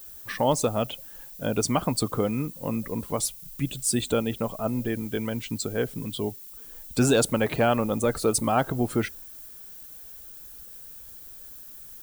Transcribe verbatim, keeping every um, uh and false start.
Chance hat, äh, das machen zu können und, und was bietet sich da nicht noch an, den, den Menschen zu helfen und so. Das ist erstmal der Kern und dann sagst du als Marke, wofür